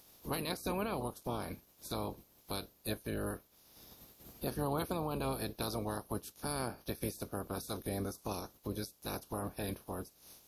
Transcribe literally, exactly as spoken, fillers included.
right next to the window, it works fine. So, but if you're if you're away from the window, it doesn't work, which uh, defeats the purpose of getting this clock, which is that's where I'm heading towards.